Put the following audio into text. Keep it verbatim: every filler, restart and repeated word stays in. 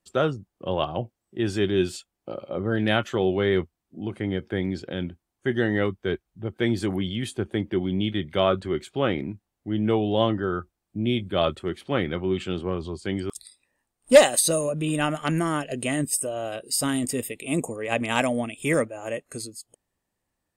does allow is it is a very natural way of looking at things and figuring out that the things that we used to think that we needed God to explain, we no longer need God to explain. Evolution is one of those things. Yeah, so, I mean, I'm, I'm not against uh, scientific inquiry. I mean, I don't want to hear about it because it's